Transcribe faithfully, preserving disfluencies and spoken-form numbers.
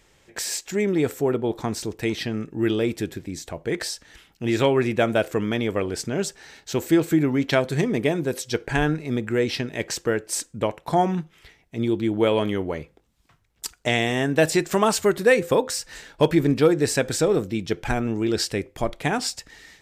extremely affordable consultation related to these topics. And he's already done that for many of our listeners. So feel free to reach out to him. Again, that's japan immigration experts dot com, and you'll be well on your way. And that's it from us for today, folks. Hope you've enjoyed this episode of the Japan Real Estate Podcast.